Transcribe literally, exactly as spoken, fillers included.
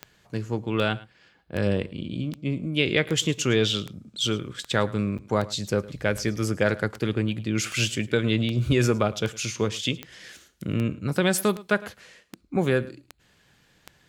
w ogóle i nie, jakoś nie czuję, że, że chciałbym płacić za aplikację do zegarka, którego nigdy już w życiu pewnie nie, nie zobaczę w przyszłości. Natomiast to tak mówię,